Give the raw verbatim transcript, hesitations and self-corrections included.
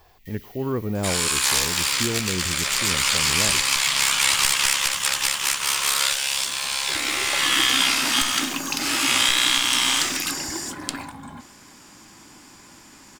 In a quarter of an hour or so, the seal made his appearance on the ice.